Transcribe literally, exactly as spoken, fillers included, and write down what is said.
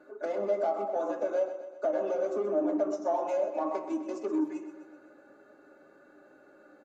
trend है काफी positive है, करंट लेवल से मोमेंटम स्ट्रांग है, मार्केट वीकनेस के विपरीत